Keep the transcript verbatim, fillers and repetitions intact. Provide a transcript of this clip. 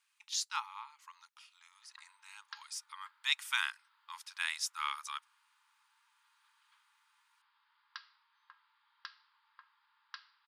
each star from the clues in their voice. I'm a big fan of today's stars. I